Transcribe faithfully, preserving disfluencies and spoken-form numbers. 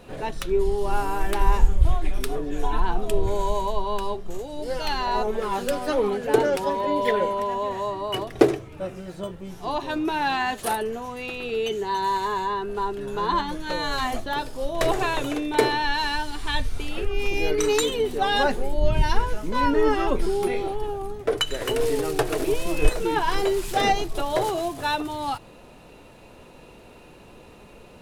시와라 나무 국가무나무 오한마산누이나 만망아사고 한망 하티미사구라사구 이만사이토가모